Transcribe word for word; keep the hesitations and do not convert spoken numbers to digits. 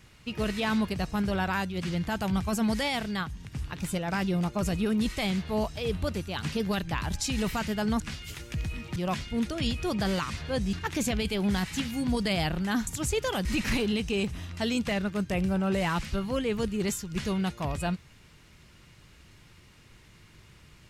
Ricordiamo che da quando la radio è diventata una cosa moderna, anche se la radio è una cosa di ogni tempo, e potete anche guardarci, lo fate dal nostro di rock punto it o dall'app di, anche se avete una tivù moderna. Il nostro sito è di quelle che all'interno contengono le app. Volevo dire subito una cosa: